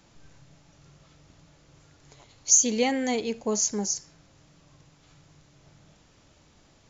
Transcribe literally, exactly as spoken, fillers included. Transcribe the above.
вселенная и космос